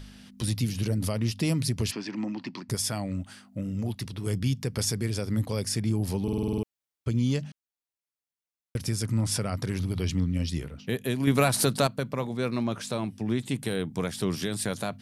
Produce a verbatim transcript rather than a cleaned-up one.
positivos durante vários tempos e depois fazer uma multiplicação, um múltiplo do EBITDA para saber exatamente qual é que seria o valor da companhia. Certeza que não será três vírgula dois mil milhões de euros. Livrar-se da TAP é para o governo uma questão política, por esta urgência. A TAP